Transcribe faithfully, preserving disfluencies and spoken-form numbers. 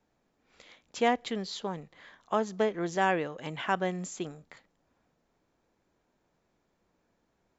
Chia Choo Suan Osbert Rozario and Harbans Singh